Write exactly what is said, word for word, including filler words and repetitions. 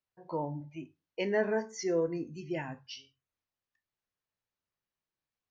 Racconti e narrazioni di viaggi.